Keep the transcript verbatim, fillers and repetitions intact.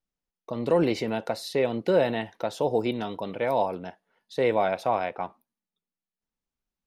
Kontrollisime, kas see on tõene, kas ohuhinnang on reaalne. See vajas aega.